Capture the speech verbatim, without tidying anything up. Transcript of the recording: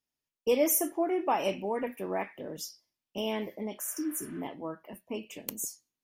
It is supported by a board of directors and an extensive network of patrons.